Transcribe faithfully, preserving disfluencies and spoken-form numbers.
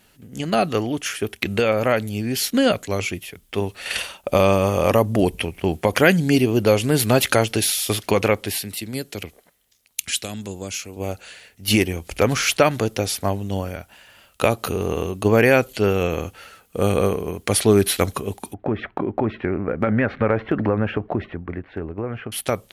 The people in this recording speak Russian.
не надо, лучше все-таки до ранней весны отложить эту э, работу. Ну, по крайней мере, вы должны знать каждый квадратный сантиметр штамба вашего дерева, потому что штамб – это основное. Как э, говорят, э, э, пословица, там, кость, кость, мясо растет, главное, чтобы кости были целы. Главное, чтобы стад